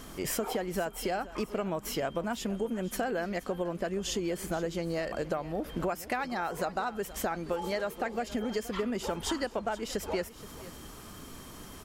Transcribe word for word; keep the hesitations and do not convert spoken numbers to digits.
socjalizacja i promocja, bo naszym głównym celem jako wolontariuszy jest znalezienie domów, głaskania, zabawy z psami, bo nieraz tak właśnie ludzie sobie myślą, przyjdę, pobawię się z pieskiem.